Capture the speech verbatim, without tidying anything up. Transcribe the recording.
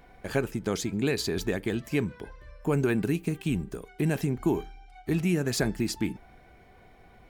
ejércitos ingleses de aquel tiempo, cuando Enrique quinto, en Azincourt, el día de San Crispín.